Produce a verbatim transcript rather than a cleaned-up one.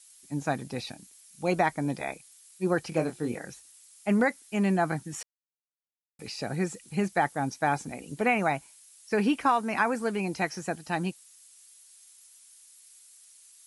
Inside Edition, way back in the day. We worked together for years. And Rick, in and of himself, show his his background's fascinating. But anyway, so he called me. I was living in Texas at the time. He